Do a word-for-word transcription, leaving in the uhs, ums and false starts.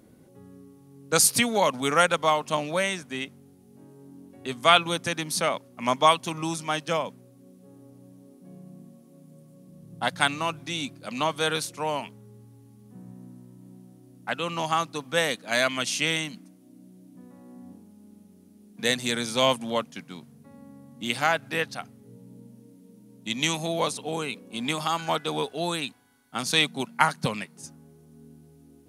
The steward we read about on Wednesday evaluated himself. I'm about to lose my job. I cannot dig. I'm not very strong. I don't know how to beg. I am ashamed. Then he resolved what to do. He had data. He knew who was owing. He knew how much they were owing. And so he could act on it.